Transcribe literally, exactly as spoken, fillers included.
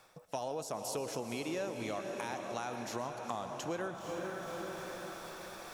Follow us on social media. We are at Loud and Drunk on Twitter.